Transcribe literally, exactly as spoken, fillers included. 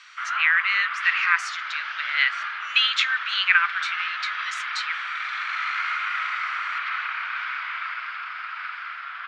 narratives that has to do with nature being an opportunity to listen to your